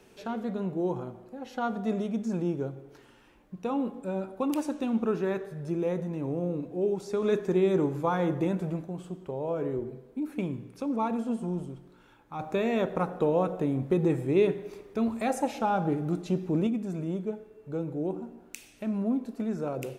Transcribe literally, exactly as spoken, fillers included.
Chave gangorra é a chave de liga e desliga. Então, quando você tem um projeto de L E D neon ou o seu letreiro vai dentro de um consultório, enfim, são vários os usos. Até para totem, P D V. Então, essa chave do tipo liga e desliga, gangorra, é muito utilizada.